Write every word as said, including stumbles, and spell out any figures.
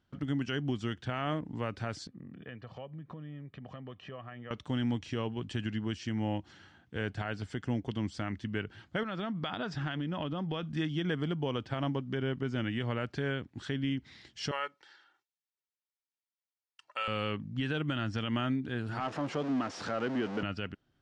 میکنیم به جای بزرگتر و تص... انتخاب میکنیم که میخوایم با کیا هنگات کنیم و کیا با... چجوری باشیم و طرز فکر اون کدوم سمتی بره. و به نظرم بعد از همینه آدم باید یه لول بالاتر هم باید بره بزنه، یه حالت خیلی شاید یه ذره به نظر من حرفم شاید مسخره بیاد به نظر بیاد.